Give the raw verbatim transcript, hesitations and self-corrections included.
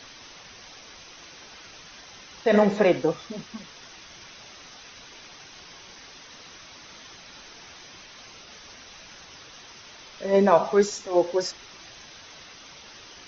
Se non freddo. Eh, no, questo, questo